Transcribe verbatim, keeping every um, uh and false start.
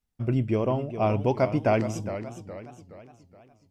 Diabli biorą albo kapitalizm.